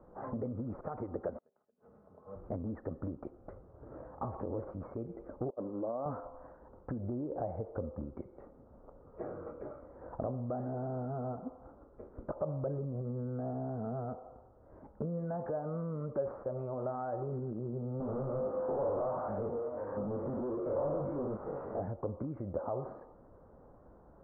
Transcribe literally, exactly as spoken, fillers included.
And then he started the construction. And he's completed. Afterwards he said, "Oh Allah, today I have completed. Rabbana taqabbal minna innaka antas sami'ul alim." I have completed the house.